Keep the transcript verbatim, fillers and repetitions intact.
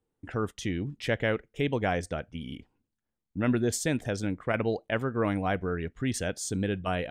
Curve two, check out cableguys dot d e. Remember, this synth has an incredible, ever-growing library of presets submitted by